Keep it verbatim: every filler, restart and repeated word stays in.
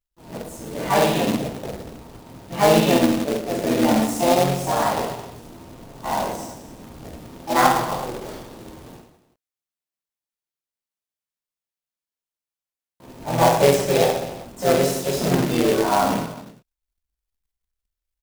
Hydrogen, hydrogen is considered on the same side as an alcohol group. And that's basically it. So just, just to review, um,